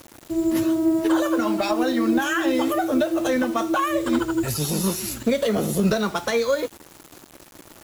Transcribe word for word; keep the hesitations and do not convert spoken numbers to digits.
Alam mo na ang bawal yun na eh. Baka nasundan pa tayo ng patay. Hindi tayo masusundan ng patay, oy.